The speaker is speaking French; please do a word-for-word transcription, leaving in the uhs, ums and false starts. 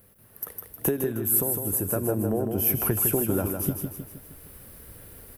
Tel est le sens de cet amendement de suppression de l'article